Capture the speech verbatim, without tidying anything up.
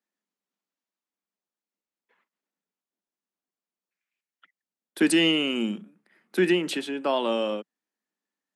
最近最近其实到了